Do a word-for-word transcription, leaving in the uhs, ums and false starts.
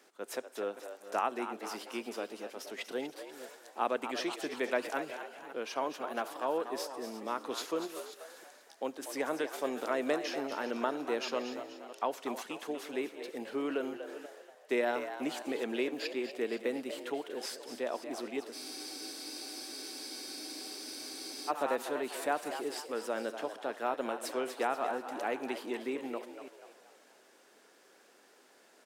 Rezepte darlegen, die sich gegenseitig etwas durchdringt. Aber die Geschichte, die wir gleich anschauen von einer Frau, ist in Markus fünf und sie handelt von drei Menschen, einem Mann, der schon auf dem Friedhof lebt, in Höhlen, der nicht mehr im Leben steht, der lebendig tot ist und der auch isoliert ist. Vater, der völlig fertig ist, weil seine Tochter gerade mal zwölf Jahre alt, die eigentlich ihr Leben noch